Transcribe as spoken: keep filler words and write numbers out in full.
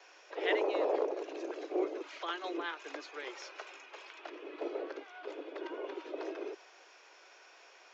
Heading in to the fourth and final lap in this race.